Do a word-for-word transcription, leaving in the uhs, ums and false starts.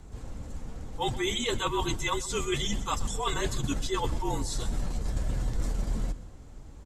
Pompéi a d'abord été ensevelie par trois mètres de pierres ponces.